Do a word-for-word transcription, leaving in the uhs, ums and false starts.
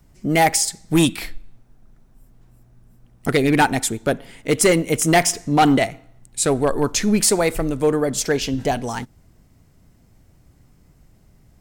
next week. Okay, maybe not next week, but it's in it's next Monday. So we're we're two weeks away from the voter registration deadline.